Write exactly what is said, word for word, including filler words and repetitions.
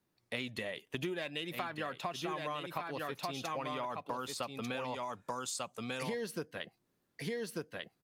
A day. The dude had an eighty-five-yard touchdown run, a couple of fifteen, twenty-yard bursts up the middle. Bursts up the middle. Here's the thing. Here's the thing.